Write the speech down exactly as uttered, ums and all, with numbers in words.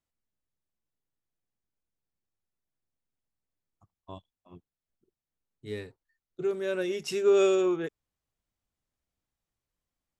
어, 어, 예. 그러면은 이 직업의